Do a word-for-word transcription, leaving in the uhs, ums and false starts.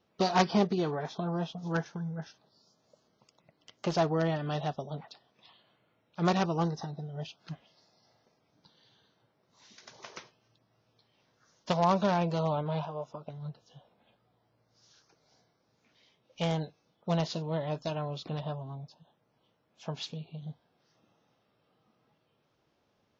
But I can't be a wrestler, wrestler, wrestler, wrestler. Because I worry I might have a lung attack. I might have a lung attack in the wrestling. The longer I go, I might have a fucking lung attack. And when I said worry, I thought I was gonna have a lung attack from speaking.